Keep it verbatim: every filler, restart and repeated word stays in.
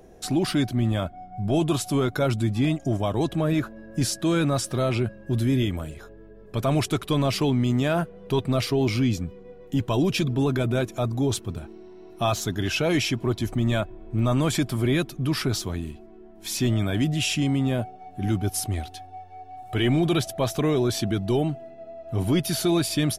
слушает меня, бодрствуя каждый день у ворот моих и стоя на страже у дверей моих. Потому что кто нашел меня, тот нашел жизнь и получит благодать от Господа, а согрешающий против меня наносит вред душе своей. Все ненавидящие меня любят смерть. Премудрость построила себе дом, вытесала семь